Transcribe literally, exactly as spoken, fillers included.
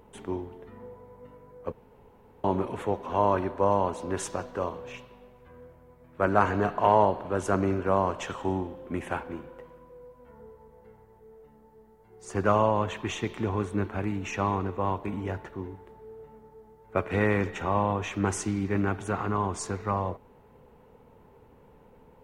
بود و آم افقهای باز نسبت داشت و لحن آب و زمین را چه خوب می‌فهمید. صداش به شکل حزن پریشان واقعیت بود و پلکاش مسیر نبض عناصر را